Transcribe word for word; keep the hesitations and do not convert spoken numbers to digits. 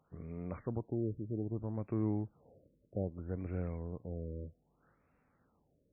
Na sobotu, jestli se dobře pamatuju, tak zemřel